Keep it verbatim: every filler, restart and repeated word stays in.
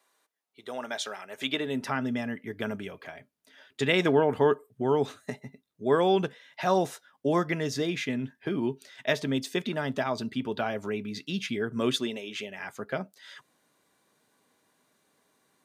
You don't want to mess around. If you get it in a timely manner, you're going to be okay. Today, the World World World Health Organization, W H O, estimates fifty-nine thousand people die of rabies each year, mostly in Asia and Africa.